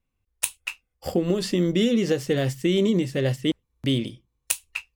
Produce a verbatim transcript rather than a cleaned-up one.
Khumusi mbili za thelathini ni thelathini na mbili.